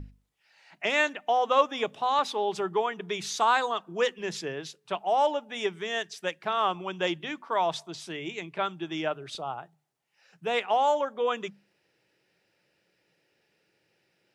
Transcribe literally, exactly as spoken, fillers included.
And although the apostles are going to be silent witnesses to all of the events that come when they do cross the sea and come to the other side, they all are going to